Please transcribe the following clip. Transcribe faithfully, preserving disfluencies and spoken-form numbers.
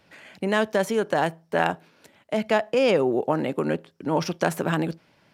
niin näyttää siltä, että ehkä E U on niin kuin nyt noussut tästä vähän niin kuin